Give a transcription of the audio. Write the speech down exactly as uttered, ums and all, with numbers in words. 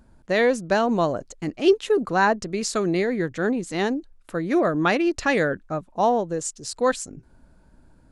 There's Belle Mullet, and ain't you glad to be so near your journey's end? For you are mighty tired of all this discoursin'.